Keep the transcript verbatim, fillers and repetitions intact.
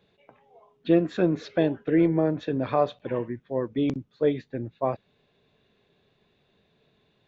Jensen spent three months in the hospital before being placed in foster care.